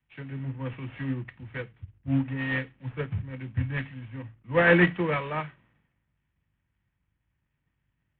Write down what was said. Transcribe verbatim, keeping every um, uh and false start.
question de mouvements sociaux qui pour faire pour gagner un sentiment de plus d'inclusion. Loi électorale là